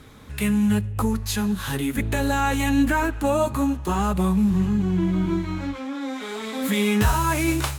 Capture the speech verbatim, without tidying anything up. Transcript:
என்ன கூச்சம் ஹரிவிட்டலா என்றால் போகும் பாபம் வீணாய்